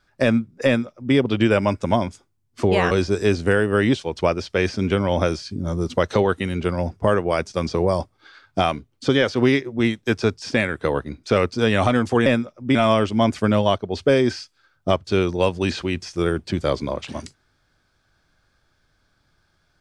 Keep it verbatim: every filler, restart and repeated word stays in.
and and be able to do that month to month for yeah. is is very, very useful. It's why the space in general has, you know, that's why co-working in general, part of why it's done so well. Um, so yeah, so we, we, it's a standard co-working. So it's, you know, one hundred forty and B dollars a month for no lockable space up to lovely suites that are two thousand dollars a month.